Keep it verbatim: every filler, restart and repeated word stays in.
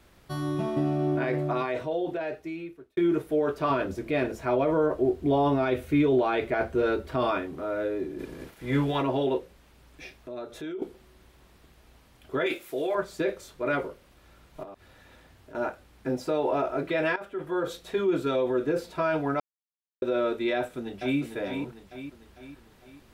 I, I hold that D for two to four times. Again, it's however long I feel like at the time. Uh, if you want to hold it uh, two, great, four, six, whatever. Uh, uh, and so, uh, again, after verse two is over, this time we're not the, the F and the G thing.